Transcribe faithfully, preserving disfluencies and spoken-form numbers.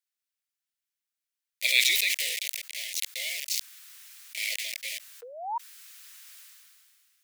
And I do think there are different kinds of gods. I have not been